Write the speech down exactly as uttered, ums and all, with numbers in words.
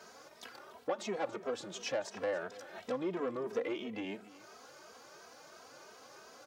Once you have the person's chest bare, you'll need to remove the A E D